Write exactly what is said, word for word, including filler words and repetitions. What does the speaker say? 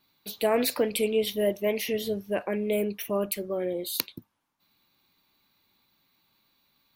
As Dans continues the adventures of the unnamed protagonist.